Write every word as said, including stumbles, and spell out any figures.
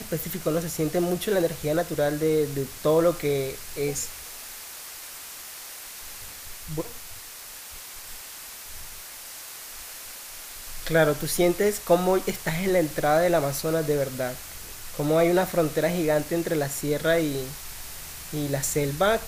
específico, ¿no? Se siente mucho la energía natural de, de todo lo que es. Bu- Claro, tú sientes cómo estás en la entrada del Amazonas de verdad, cómo hay una frontera gigante entre la sierra y, y la selva